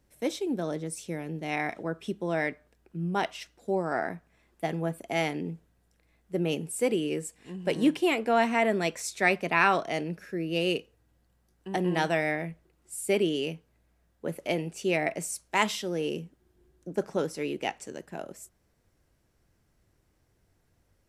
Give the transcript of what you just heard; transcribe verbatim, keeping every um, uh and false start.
fishing villages here and there where people are much poorer than within the main cities, mm-hmm. but you can't go ahead and like strike it out and create mm-hmm. another city within Tyr, especially the closer you get to the coast.